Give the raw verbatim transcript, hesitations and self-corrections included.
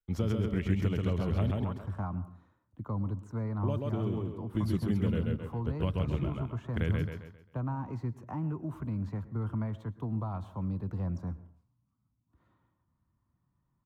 Înțeles de președintele Claus Iohannis. De komende tweeënhalf jaar wordt het opvang volledig asielzoekers. Daarna is het einde oefening, zegt burgemeester Ton Baas van Midden-Drenthe.